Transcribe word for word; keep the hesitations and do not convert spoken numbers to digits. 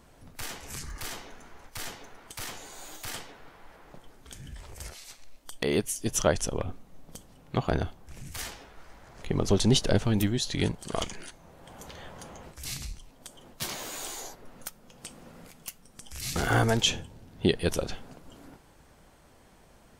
Ey, jetzt, jetzt reicht's aber. Noch einer. Okay, man sollte nicht einfach in die Wüste gehen. Mann. Ah, Mensch. Hier, jetzt halt.